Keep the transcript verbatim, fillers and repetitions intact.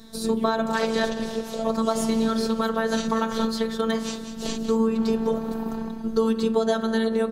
supervisor অথবা senior supervisor production সেকশনে দুইটি পদ দুইটি পদে আপনাদের নিয়োগ